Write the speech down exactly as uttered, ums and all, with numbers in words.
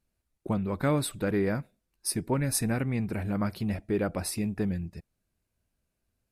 Cuando acaba su tarea, se pone a cenar mientras la máquina espera pacientemente.